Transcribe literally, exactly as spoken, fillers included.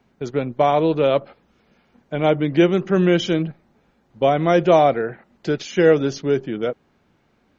has been bottled up, and I've been given permission by my daughter to share this with you. That